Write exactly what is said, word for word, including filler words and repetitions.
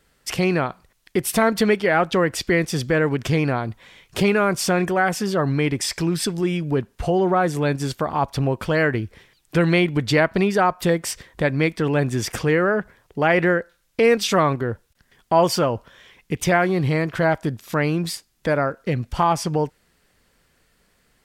It's Kaenon. It's time to make your outdoor experiences better with Kaenon. Kaenon sunglasses are made exclusively with polarized lenses for optimal clarity. They're made with Japanese optics that make their lenses clearer, lighter, and stronger. Also, Italian handcrafted frames that are impossible